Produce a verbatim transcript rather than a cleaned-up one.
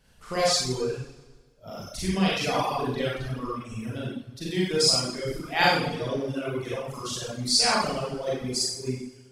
Crestwood uh, to my job in downtown Birmingham. And to do this, I would go through Avondale, and then I would get on First Avenue South, and I would like basically